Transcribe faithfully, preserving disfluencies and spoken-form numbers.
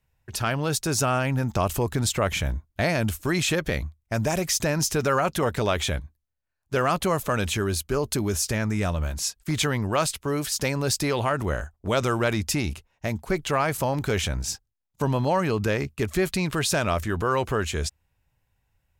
Timeless design and thoughtful construction, and free shipping, and that extends to their outdoor collection. Their outdoor furniture is built to withstand the elements, featuring rust-proof stainless steel hardware, weather-ready teak, and quick-dry foam cushions. For Memorial Day, get fifteen percent off your Burrow purchase